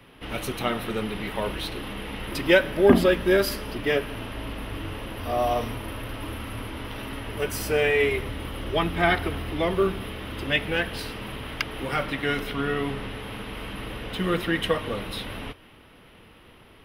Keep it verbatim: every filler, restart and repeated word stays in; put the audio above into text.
that's the time for them to be harvested. To get boards like this, to get, um, let's say, one pack of lumber to make necks, we'll have to go through two or three truckloads.